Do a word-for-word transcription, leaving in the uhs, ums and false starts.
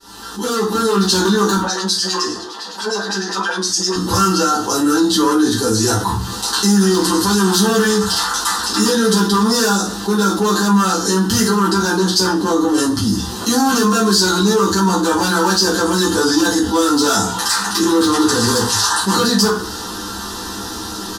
Wewe kweli ulichaguliwa kama M C A. Fanya kazi kama M C A. Kwanza wananchi waone kazi yako. Ili ufanye vizuri, ili utatumia kwenda kuwa kama M P kama unataka next time kuwa kama M P. Yule ambaye amechaguliwa kama gavana wacha akafanye kazi yake kwanza. Ili utaone kazi yake. Wakati